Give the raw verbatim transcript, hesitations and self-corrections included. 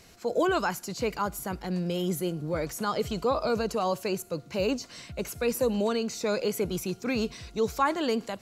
for all of us to check out some amazing works. Now, if you go over to our Facebook page, Expresso Morning Show S A B C three, you'll find a link that